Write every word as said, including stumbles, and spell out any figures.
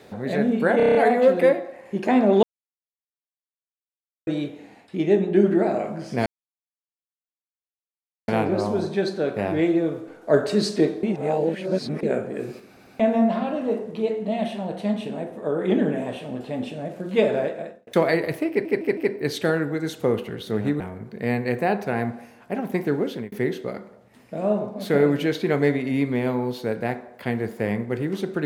We said, Brett, are you okay? He kind of looked. He, he didn't do drugs. No. So this was just a yeah. creative, artistic detail of his. And then how did it get national attention, I, or international attention? I forget. I, I, so I, I think it, it, it, it started with his posters. So he went, and at that time, I don't think there was any Facebook. Oh. Okay. So it was just, you know, maybe emails, that, that kind of thing. But he was a pretty